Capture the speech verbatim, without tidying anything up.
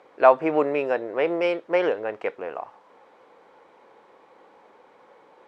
แล้วพี่บุญมีเงินไม่ไม่ไม่เหลือเงินเก็บเลยเหรอ